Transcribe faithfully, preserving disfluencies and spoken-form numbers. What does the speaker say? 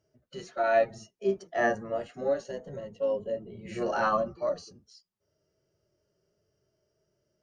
describes it as much more sentimental than the usual Alan Parsons.